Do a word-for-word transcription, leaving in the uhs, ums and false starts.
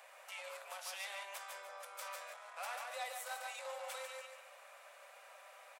Их машин опять забьем мы.